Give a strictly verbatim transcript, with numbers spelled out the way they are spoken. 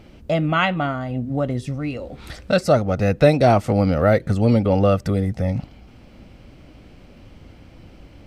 in my mind, what is real. Let's talk about that. Thank God for women, right? Because women gonna love through anything.